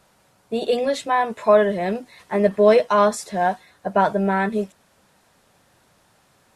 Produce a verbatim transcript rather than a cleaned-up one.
The Englishman prodded him, and the boy asked her about the man who